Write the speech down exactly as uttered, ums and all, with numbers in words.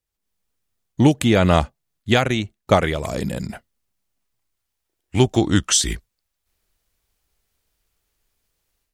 Lukijana Jari Karjalainen. Luku yksi.